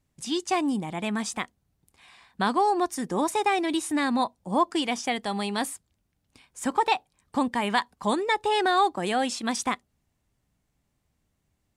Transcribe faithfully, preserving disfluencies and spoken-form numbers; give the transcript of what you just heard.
じいちゃんになられました。孫を持つ同世代のリスナーも多くいらっしゃると思います。そこで今回はこんなテーマをご用意しました。